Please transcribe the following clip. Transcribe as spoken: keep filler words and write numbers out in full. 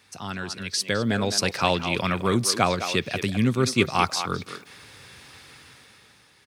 honors in experimental psychology on a Rhodes Scholarship at the University of Oxford.